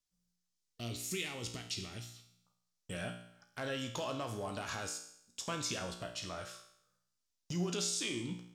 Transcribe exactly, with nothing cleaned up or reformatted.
uh, three hours battery life. Yeah. And then you've got another one that has twenty hours battery life. You would assume